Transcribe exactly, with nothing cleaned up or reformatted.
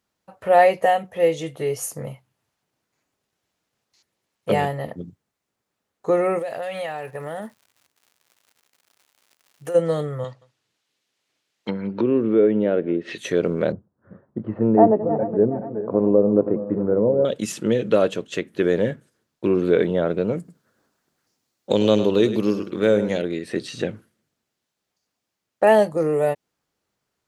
Pride and Prejudice mi? Evet. Yani Gurur ve Ön Yargı mı? The Nun mu? Hmm, Gurur ve Önyargı'yı seçiyorum ben. İkisini de Ben de izlemedim. Konularını da pek bilmiyorum ama ismi daha çok çekti beni. Gurur ve Önyargı'nın. Ondan dolayı Gurur ve Önyargı'yı seçeceğim. Ben de Gurur ve